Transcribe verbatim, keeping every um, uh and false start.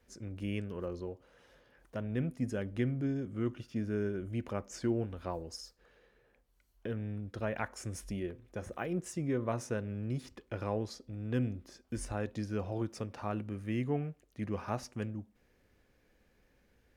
im Gehen oder so, dann nimmt dieser Gimbal wirklich diese Vibration raus im Drei-Achsen-Stil. Das Einzige, was er nicht rausnimmt, ist halt diese horizontale Bewegung, die du hast, wenn du